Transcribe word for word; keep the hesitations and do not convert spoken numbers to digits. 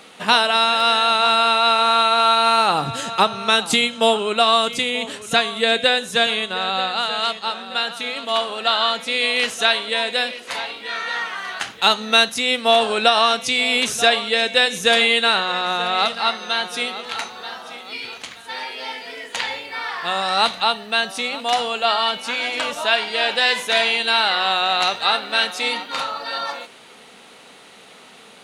حرام امتی مولاتی سید زینب امتی مولاتی سید امتی مولاتی سید زینب امتی امتی مولاتی سید زینب امتی